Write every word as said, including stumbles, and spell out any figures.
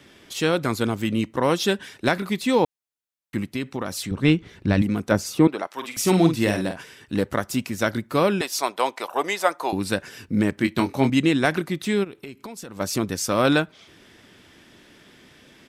Dans un avenir proche, l'agriculture pour assurer l'alimentation de la production mondiale. Les pratiques agricoles sont donc remises en cause. Mais peut-on combiner l'agriculture et conservation des sols ?